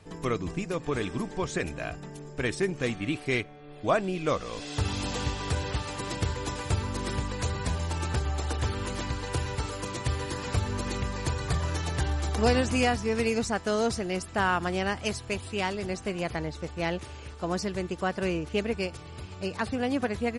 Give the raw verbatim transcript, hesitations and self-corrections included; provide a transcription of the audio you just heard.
Producido por el Grupo Senda. Presenta y dirige Juani Loro. Buenos días, bienvenidos a todos en esta mañana especial, en este día tan especial como es el veinticuatro de diciembre, que eh, hace un año parecía que